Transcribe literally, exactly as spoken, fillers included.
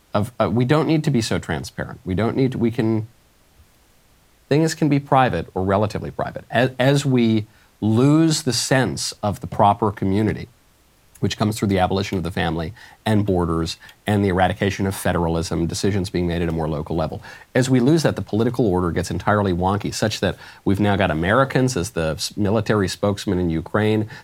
of uh, we don't need to be so transparent. We don't need to, we can, things can be private or relatively private. As, as we lose the sense of the proper community, which comes through the abolition of the family and borders and the eradication of federalism, decisions being made at a more local level. As we lose that, the political order gets entirely wonky, such that we've now got Americans as the military spokesman in Ukraine,